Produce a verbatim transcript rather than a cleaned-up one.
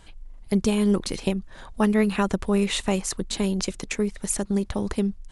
And Dan looked at him, wondering how the boyish face would change if the truth was suddenly told him.